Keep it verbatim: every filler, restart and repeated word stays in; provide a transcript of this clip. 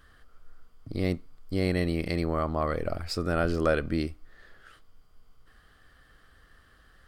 You ain't you ain't any anywhere on my radar. So then I just let it be.